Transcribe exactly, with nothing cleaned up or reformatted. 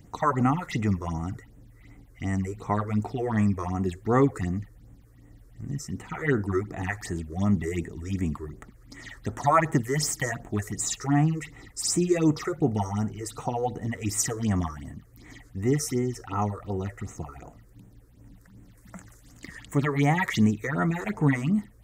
carbon-oxygen bond, and the carbon-chlorine bond is broken, and this entire group acts as one big leaving group. The product of this step with its strange C O triple bond is called an acylium ion. This is our electrophile. For the reaction, the aromatic ring